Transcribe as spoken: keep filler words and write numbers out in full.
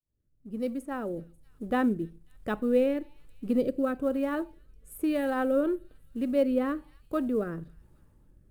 Guinée-Bissau, Gambie, Cap-Vert, Guinée équatoriale, Sierra Leone, Liberia, Côte d'Ivoire.